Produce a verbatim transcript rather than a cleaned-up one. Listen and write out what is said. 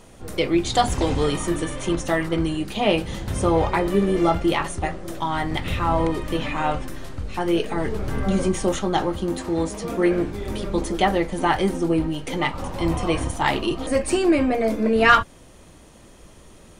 It reached us globally since this team started in the U K, so I really love the aspect on how they have how they are using social networking tools to bring people together, because that is the way we connect in today's society. As a team in Minneapolis,